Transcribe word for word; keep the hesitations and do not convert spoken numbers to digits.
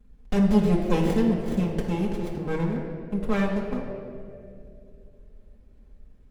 And did you place him in Team P with the murderer? Inquired Nicholl.